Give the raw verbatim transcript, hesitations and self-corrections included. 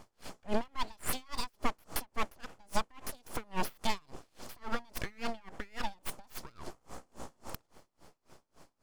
Remember that C R S puts to protect the zipper teeth from your skin, so when it's on your body, it's this way.